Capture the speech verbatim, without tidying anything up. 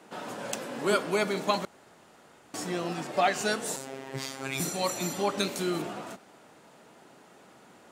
We've, we've been pumping here on these biceps. Very important, important to